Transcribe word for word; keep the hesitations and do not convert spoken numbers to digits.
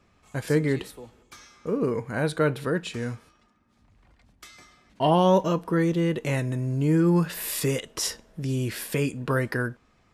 I figured. Ooh, Asgard's Virtue. All upgraded and new fit. The Fate Breaker